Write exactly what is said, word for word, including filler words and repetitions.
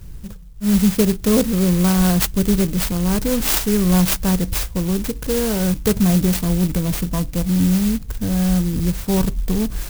Viitor la sporire de salariu și la stare psihologică, tot mai des aud de la subalternii mei că efortul